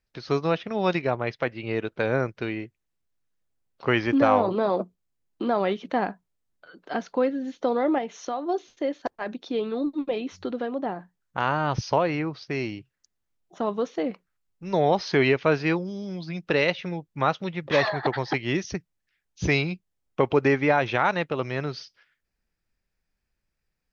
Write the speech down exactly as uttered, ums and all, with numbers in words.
pessoas não acho que não vão ligar mais pra dinheiro tanto e coisa e Não, tal. não. Não, aí que tá. As coisas estão normais. Só você sabe que em um mês tudo vai mudar. Ah, só eu sei. Só você. Nossa, eu ia fazer uns empréstimos, máximo de empréstimo que eu conseguisse. Sim, pra eu poder viajar, né? Pelo menos